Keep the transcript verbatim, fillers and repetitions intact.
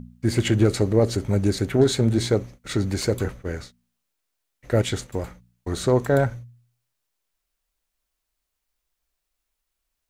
тысяча девятьсот двадцать на десять восемьдесят, шестьдесят эф пи эс. Качество высокое.